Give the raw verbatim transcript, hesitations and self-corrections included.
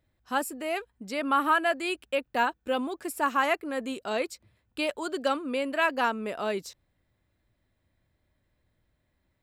हसदेव, जे महानदीक एकटा प्रमुख सहायक नदी अछि, के उद्गम मेन्द्रा गाममे अछि।